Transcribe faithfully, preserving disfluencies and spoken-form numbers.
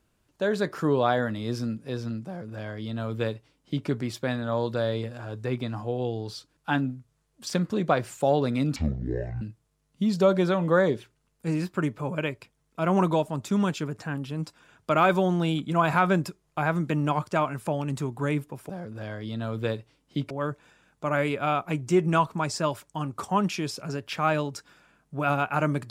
There's a cruel irony, isn't isn't there? There, you know, that he could be spending all day uh, digging holes, and simply by falling into one, he's dug his own grave. It is pretty poetic. I don't want to go off on too much of a tangent, but I've only, you know, I haven't, I haven't been knocked out and fallen into a grave before. There, there, you know, that he, but I, uh, I did knock myself unconscious as a child uh, at a McDonald's.